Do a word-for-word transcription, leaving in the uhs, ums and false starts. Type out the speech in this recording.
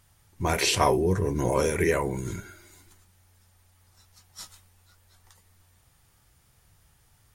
Mae'r llawr yn oer iawn.